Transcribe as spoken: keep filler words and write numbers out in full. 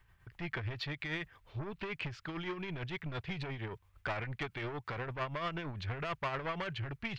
વ્યક્તિ કહે છે કે હું તે ખિસકોલીઓની નજીક નથી જઈ રહ્યો કારણ કે તેઓ કરડવામાં અને ઉઝરડા પાડવામાં ઝડપી